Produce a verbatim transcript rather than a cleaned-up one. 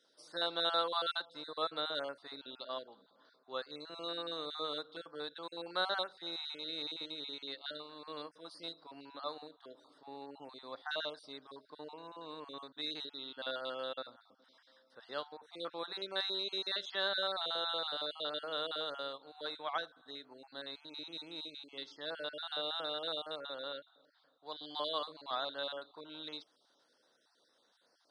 السماوات وما في الأرض وإن تبدوا ما في أنفسكم أو تخفوه يحاسبكم به الله فيغفر لمن يشاء ويعذب من يشاء والله على كل